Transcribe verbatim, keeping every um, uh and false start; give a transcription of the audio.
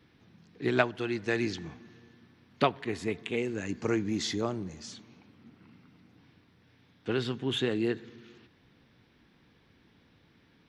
el autoritarismo, toques de queda y prohibiciones. Por eso puse ayer